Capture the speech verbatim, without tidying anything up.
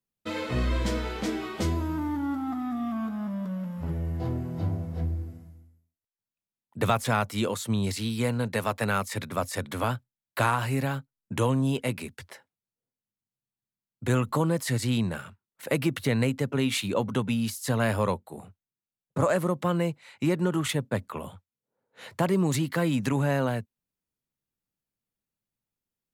dvacátého osmého října devatenáct set dvacet dva, Káhira, Dolní Egypt. Byl konec října, v Egyptě nejteplejší období z celého roku. Pro Evropany jednoduše peklo. Tady mu říkají druhé léto.